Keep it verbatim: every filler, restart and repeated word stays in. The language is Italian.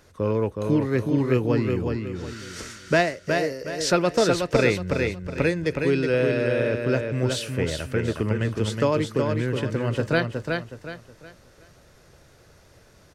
con la loro curre curre guaglioni. Beh, beh, beh Salvatore, Salvatore prende, prende, prende quel, quel, quell'atmosfera, prende quel momento storico del millenovecentonovantatré